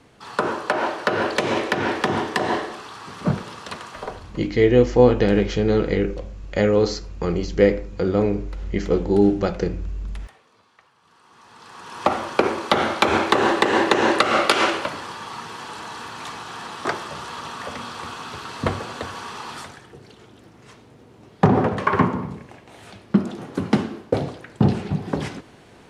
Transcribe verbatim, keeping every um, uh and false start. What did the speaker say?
It carried four directional arrows on its back, along with a go button.